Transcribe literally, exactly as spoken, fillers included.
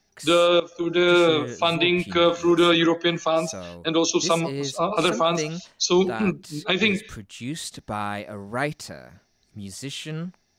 the through the funding uh, through the European funds so and also some other funds. So I think produced by a writer, musician,